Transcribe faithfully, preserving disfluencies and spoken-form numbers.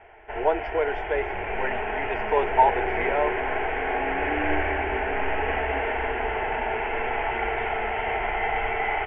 one Twitter space where you disclose all the geo.